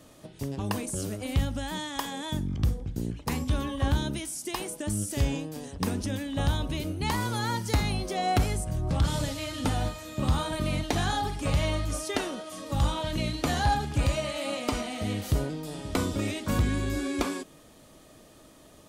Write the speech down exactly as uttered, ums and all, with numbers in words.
always forever, and your love, it stays the same. Lord, your love, it never changes. Falling in love, falling in love again, it's true. Falling in love again with you.